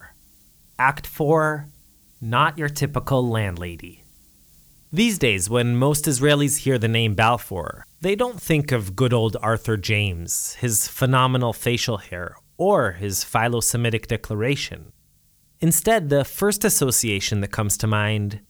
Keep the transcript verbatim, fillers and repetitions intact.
Act four, not your typical landlady. These days, when most Israelis hear the name Balfour, they don't think of good old Arthur James, his phenomenal facial hair, or his Philo-Semitic declaration. Instead, the first association that comes to mind